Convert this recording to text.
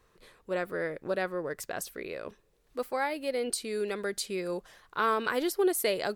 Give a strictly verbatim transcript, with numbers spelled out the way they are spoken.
whatever whatever works best for you. Before I get into number two, um, I just want to say a